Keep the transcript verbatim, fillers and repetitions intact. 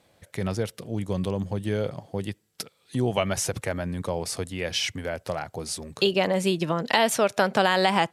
Én azért úgy gondolom, hogy, hogy itt jóval messzebb kell mennünk ahhoz, hogy ilyesmivel találkozzunk. Igen, ez így van. Elszórtan talán lehet